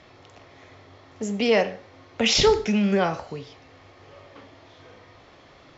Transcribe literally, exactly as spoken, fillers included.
сбер пошел ты нахуй